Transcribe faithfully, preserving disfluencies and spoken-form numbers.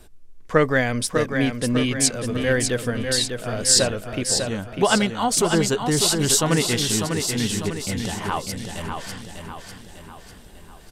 programs, programs that meet the needs of a very different, very different uh, set of people. Set yeah. of people. Well, I mean, also well, there's I mean, a, there's also there's so many issues as soon as you get into housing.